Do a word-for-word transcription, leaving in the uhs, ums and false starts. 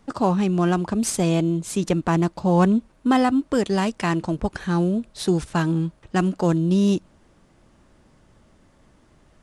ขอให้หมอลำคำแสนสีจำปานครมาล้ำเปิดรายการของพวกเฮาสู่ฟังลำก่อนนี้